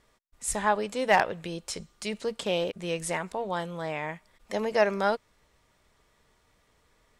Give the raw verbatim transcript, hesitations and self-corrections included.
So how we do that would be to duplicate the example one layer, then we go to Mode,